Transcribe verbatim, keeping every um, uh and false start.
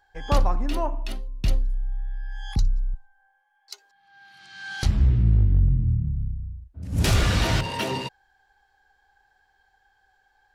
Et pas vaguement.